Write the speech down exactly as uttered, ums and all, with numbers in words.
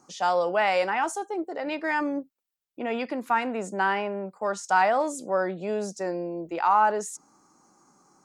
shallow way. And I also think that Enneagram, you know, you can find these nine core styles were used in the oddest